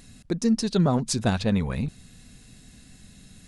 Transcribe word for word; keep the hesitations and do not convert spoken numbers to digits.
But didn't it amount to that anyway?